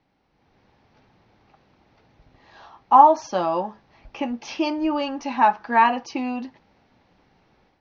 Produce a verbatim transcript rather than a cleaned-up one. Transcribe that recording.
Also, continuing to have gratitude